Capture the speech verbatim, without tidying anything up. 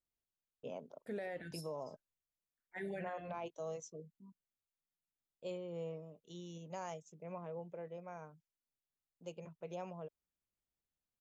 Entiendo. Claro, Tipo, ay, no, no bueno, hay todo eso. Eh, y nada, y si tenemos algún problema de que nos peleamos